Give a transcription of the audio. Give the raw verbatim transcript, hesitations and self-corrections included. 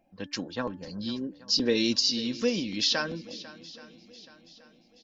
的主要原因即为其位于山谷。